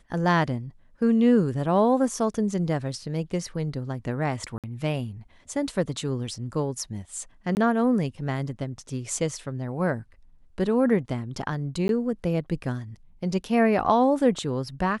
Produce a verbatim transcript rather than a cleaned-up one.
Aladdin, who knew that all the Sultan's endeavors to make this window like the rest were in vain, sent for the jewelers and goldsmiths, and not only commanded them to desist from their work, but ordered them to undo what they had begun, and to carry all their jewels back